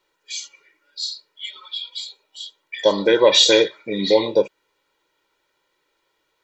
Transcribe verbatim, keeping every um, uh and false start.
També va ser un bon defensor.